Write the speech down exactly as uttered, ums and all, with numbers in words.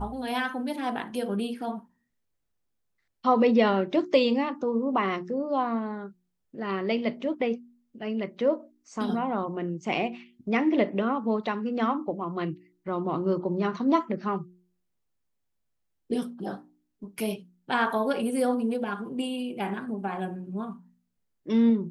người ha, không biết hai bạn kia có đi không? Thôi bây giờ trước tiên á tôi với bà cứ ờ, là lên lịch trước đi, lên lịch trước Ờ, xong đó rồi mình sẽ nhắn cái lịch đó vô trong cái nhóm của bọn mình, rồi mọi người cùng nhau thống nhất được không? được, được. Ok. Bà có gợi ý gì không? Hình như bà cũng đi Đà Nẵng một vài lần đúng không? Ừ.